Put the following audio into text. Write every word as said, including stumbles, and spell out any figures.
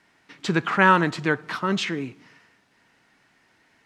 to the crown and to their country.